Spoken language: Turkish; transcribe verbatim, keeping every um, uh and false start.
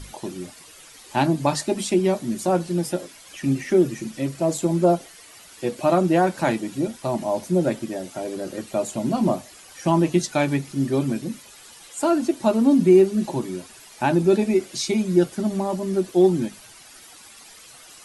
koruyor. Yani başka bir şey yapmıyor. Sadece mesela şimdi şöyle düşün. Enflasyonda e, paran değer kaybediyor. Tamam, altında belki değer kaybeder enflasyonda ama şu andaki hiç kaybettiğini görmedim. Sadece paranın değerini koruyor. Yani böyle bir şey yatırım mabında olmuyor.